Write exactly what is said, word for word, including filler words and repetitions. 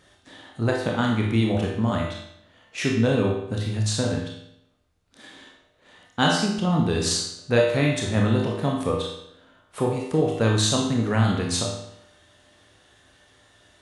let her anger be what it might, should know that he had said it. As he planned this, there came to him a little comfort, for he thought there was something grand in such